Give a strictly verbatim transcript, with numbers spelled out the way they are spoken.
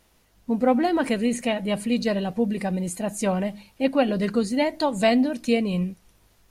Un problema che rischia di affliggere la pubblica amministrazione è quello del cosiddetto vendor tie-in.